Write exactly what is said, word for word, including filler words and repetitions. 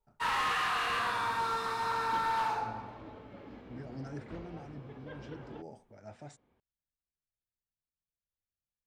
Mais on arrive quand même à aller manger dehors, quoi, la face.